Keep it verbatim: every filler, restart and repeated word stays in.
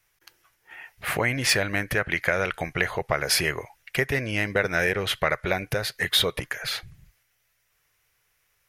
Fue inicialmente aplicada al complejo palaciego, que tenía invernaderos para plantas exóticas.